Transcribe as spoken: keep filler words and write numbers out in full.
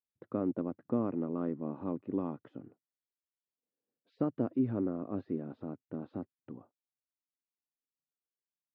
kantavat kaarnalaivaa halki laakson. Sata ihanaa asiaa saattaa sattua.